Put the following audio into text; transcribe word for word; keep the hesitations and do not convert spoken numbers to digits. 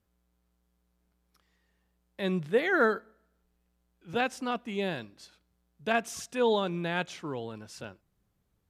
And there, that's not the end. That's still unnatural in a sense.